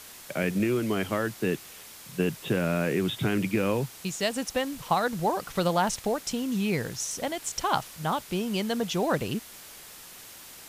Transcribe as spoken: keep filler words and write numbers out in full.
I knew in my heart that that uh, it was time to go. He says it's been hard work for the last fourteen years, and it's tough not being in the majority.